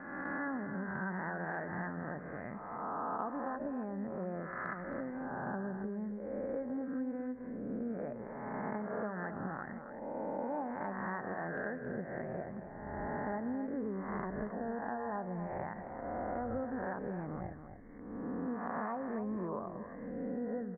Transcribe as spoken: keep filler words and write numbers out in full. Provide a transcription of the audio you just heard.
I'll be back again if uh, lesbians, business leaders, and so much more. At first, restricted. Let me introduce episode eleven. We'll be dropping in with Eileen Newell.